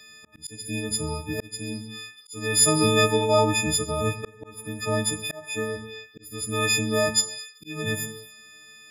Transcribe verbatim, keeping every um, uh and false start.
This video is not edited. The reasonable level by which we survived what was been trying to capture is this notion that even if